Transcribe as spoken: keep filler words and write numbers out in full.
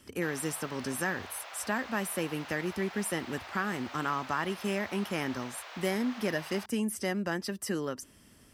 irresistible desserts, start by saving thirty-three percent with Prime on all body care and candles. Then get a fifteen stem bunch of tulips